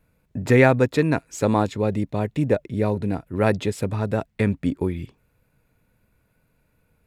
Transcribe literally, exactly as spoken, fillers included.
ꯖꯌꯥ ꯕꯆꯆꯟꯅ ꯁꯃꯥꯖꯋꯥꯗꯤ ꯄꯥꯔꯇꯤꯗ ꯌꯥꯎꯗꯨꯅ ꯔꯥꯖ꯭ꯌ ꯁꯚꯥꯗ ꯑꯦꯝ ꯄꯤ ꯑꯣꯏꯔꯤ꯫